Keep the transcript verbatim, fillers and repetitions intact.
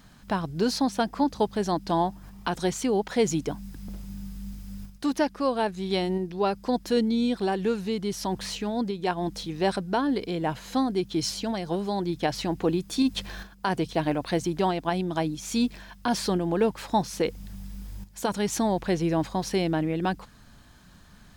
par deux cent cinquante représentants adressés au président. Tout accord à Vienne doit contenir la levée des sanctions, des garanties verbales et la fin des questions et revendications politiques, a déclaré le président Ebrahim Raïssi à son homologue français. S'adressant au président français Emmanuel Macron,